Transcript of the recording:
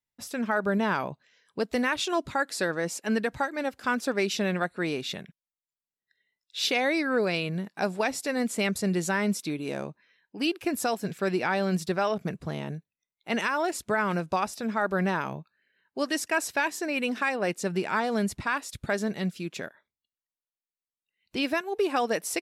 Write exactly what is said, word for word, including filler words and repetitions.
Boston Harbor now with the National Park Service and the Department of Conservation and Recreation. Sherry Ruane of Weston and Sampson Design Studio, lead consultant for the island's development plan, and Alice Brown of Boston Harbor Now will discuss fascinating highlights of the island's past, present, and future. The event will be held at six